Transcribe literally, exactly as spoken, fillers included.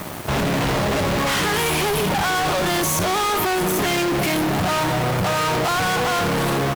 hate all this overthinking. Oh, oh, oh, oh.